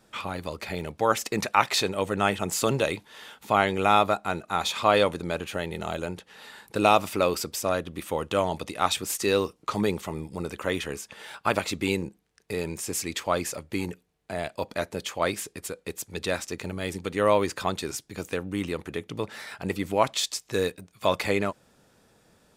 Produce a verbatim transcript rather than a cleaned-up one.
High volcano burst into action overnight on Sunday, firing lava and ash high over the Mediterranean island. The lava flow subsided before dawn, but the ash was still coming from one of the craters. I've actually been in Sicily twice. I've been uh, up Etna twice. It's a, it's majestic and amazing, but you're always conscious because they're really unpredictable. And if you've watched the volcano